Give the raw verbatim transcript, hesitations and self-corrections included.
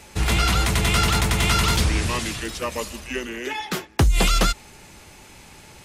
Mami, ¿qué chapa tú tienes?